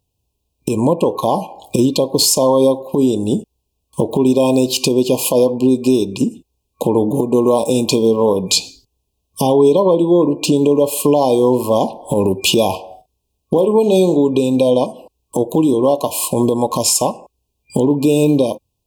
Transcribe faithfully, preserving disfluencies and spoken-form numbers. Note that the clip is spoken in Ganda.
Emmotoka eyita ku ssaawa ya Queen okuliraana ekitebe kya Fire Brigade ku luguudo lwa Entebbe Road. Awo era waliwo olutindo lwa flyover olupya. Waliwo n'enguudo endala okuli olw'Akafumbe Mukasa olugenda